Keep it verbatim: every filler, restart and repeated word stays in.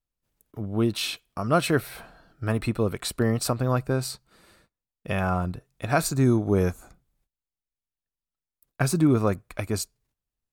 which I'm not sure if many people have experienced something like this. And it has to do with, has to do with like, I guess,